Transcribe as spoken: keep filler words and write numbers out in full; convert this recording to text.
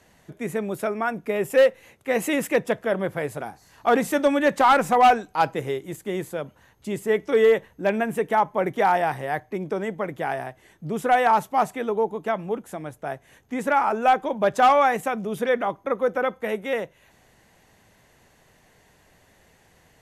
से मुसलमान कैसे कैसे इसके चक्कर में फंस रहा है। और इससे तो मुझे चार सवाल आते हैं इसके इस सब चीज़ से। एक तो ये लंदन से क्या पढ़ के आया है, एक्टिंग तो नहीं पढ़ के आया है। दूसरा, ये आसपास के लोगों को क्या मूर्ख समझता है। तीसरा, अल्लाह को बचाओ ऐसा दूसरे डॉक्टर को तरफ कह के